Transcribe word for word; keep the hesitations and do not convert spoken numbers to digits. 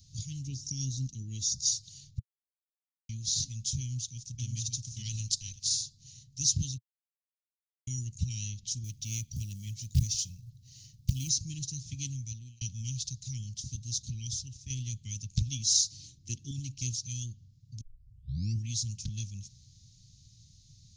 one hundred thousand arrests use in terms of the Domestic Violence Acts. This was a reply to a Dear parliamentary question. Police Minister Fikile Mbalula must account for this colossal failure by the police that only gives our reason to live in